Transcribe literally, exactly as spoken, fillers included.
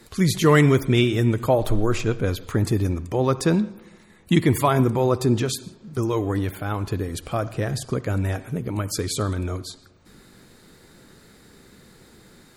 Please join with me in the call to worship as printed in the bulletin. You can find the bulletin just below where you found today's podcast. Click on that. I think it might say sermon notes.